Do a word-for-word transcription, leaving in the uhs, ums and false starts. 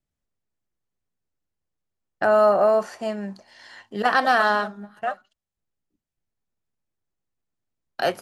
اه اه فهمت. لا انا معرفش.